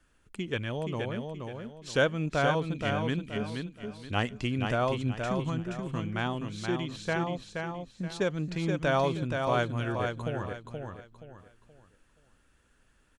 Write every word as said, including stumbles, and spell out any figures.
In Illinois, in Illinois seven thousand in Memphis, nineteen thousand two hundred from Mound City South, and seventeen thousand five hundred at Corinth.